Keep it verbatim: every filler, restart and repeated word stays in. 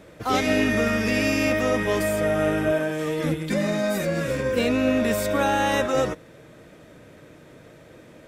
Unbelievable sight, indescribable.